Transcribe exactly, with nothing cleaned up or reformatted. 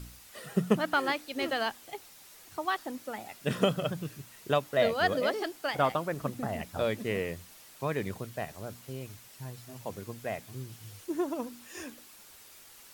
เมื่อตอนแรกคิดในใจละเขาว่าฉันแปลกเราแปลกหรือว่าหรือว่าฉันแปลกเราต้องเป็นคนแปลกครับโอเคเพราะเดี๋ยวนี้คนแปลกเขาแบบเท่งใช่ใช่ขอเป็นคนแปลกนี่